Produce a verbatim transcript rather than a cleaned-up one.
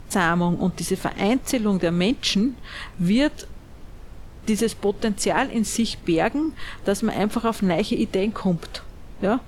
Vereinsamung und diese Vereinzelung der Menschen wird dieses Potenzial in sich bergen, dass man einfach auf neue Ideen kommt. Ja?